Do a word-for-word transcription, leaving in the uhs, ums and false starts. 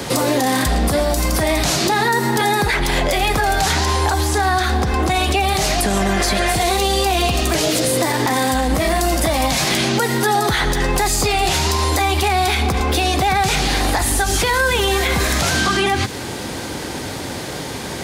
몰라도 돼 나쁜 일도 없어 내겐 도망칠 이십팔 reasons 다 아는데 왜 또 다시 내게 기대 낯선 feeling